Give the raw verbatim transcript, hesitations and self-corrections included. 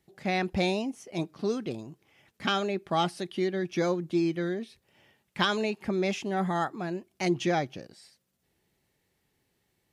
campaigns, including County Prosecutor Joe Deters, County Commissioner Hartman, and judges.